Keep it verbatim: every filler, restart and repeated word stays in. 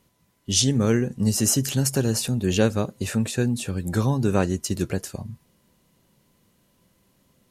Jmol nécessite l'installation de Java et fonctionne sur une grande variété de plates-formes.